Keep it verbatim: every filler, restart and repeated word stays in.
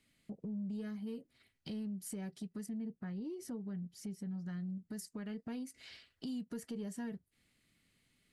un viaje, em, sea aquí pues en el país o bueno, si se nos dan pues fuera del país. Y pues quería saber